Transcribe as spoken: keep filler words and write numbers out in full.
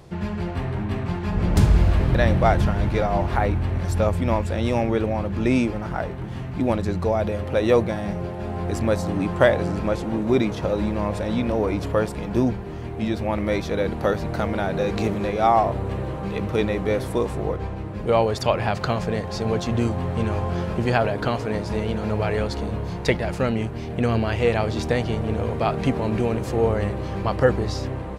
It ain't about trying to get all hype and stuff, you know what I'm saying? You don't really want to believe in the hype. You want to just go out there and play your game. As much as we practice, as much as we with each other, you know what I'm saying? You know what each person can do. You just want to make sure that the person coming out there giving their all and putting their best foot forward. We always taught to have confidence in what you do. You know, if you have that confidence, then you know nobody else can take that from you. You know, in my head, I was just thinking, you know, about the people I'm doing it for and my purpose.